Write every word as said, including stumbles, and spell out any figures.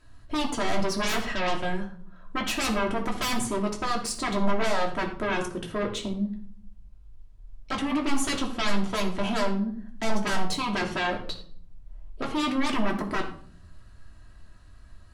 Peter and his wife, however, were troubled with the fancy that they had stood in the way of their boy's good fortune. It would have been such a fine thing for him, and them too, they thought, if he had ridden with the good